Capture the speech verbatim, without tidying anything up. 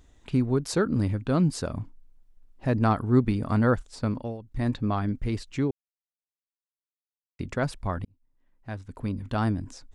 He would certainly have done so, had not Ruby unearthed some old pantomime paste jewel at the dress party as the Queen of Diamonds.